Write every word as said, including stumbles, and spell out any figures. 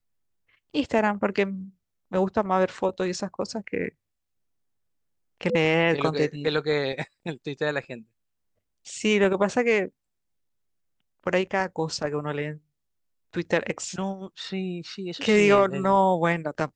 Instagram, porque me gusta más ver fotos y esas cosas que, que leer ¿Qué es lo que, qué es contenido. lo que el Twitter de la gente? Sí, lo que pasa que por ahí cada cosa que uno lee en Twitter X, No, sí, sí, eso que sí. digo, el, el- no, bueno,